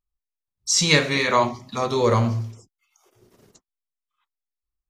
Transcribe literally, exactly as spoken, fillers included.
Sì, è vero, lo adoro.